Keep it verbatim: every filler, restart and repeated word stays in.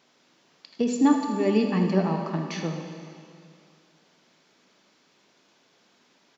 It's not really under our control.